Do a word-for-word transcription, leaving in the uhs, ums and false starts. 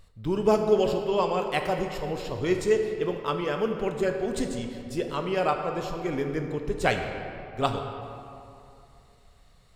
দুর্ভাগ্যবশত আমার একাধিক সমস্যা হয়েছে এবং আমি এমন পর্যায়ে পৌঁছেছি যে আমি আর আপনাদের সঙ্গে লেনদেন করতে চাই না। গ্রাহক।